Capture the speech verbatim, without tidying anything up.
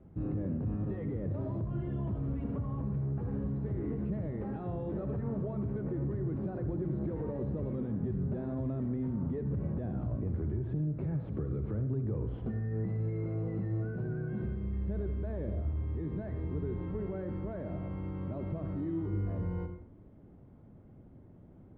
Dig it. K L W one fifty-three with Tonic Williams, Gilbert O'Sullivan, and get down, I mean get down. Introducing Casper the Friendly Ghost. Teddy Bear is next with his freeway prayer. I'll talk to you at